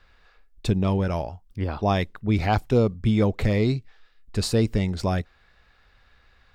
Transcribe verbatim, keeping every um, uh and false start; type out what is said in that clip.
to know it all. Yeah. Like we have to be okay to say things like,